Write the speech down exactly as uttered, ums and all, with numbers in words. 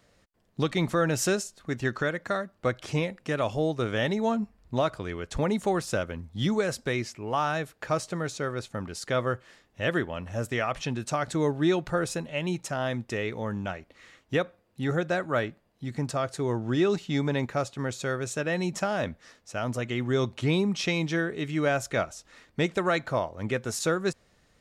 Looking for an assist with your credit card, but can't get a hold of anyone? Luckily, with twenty-four seven U S-based live customer service from Discover, everyone has the option to talk to a real person anytime, day or night. Yep, you heard that right. You can talk to a real human in customer service at any time. Sounds like a real game changer if you ask us. Make the right call and get the service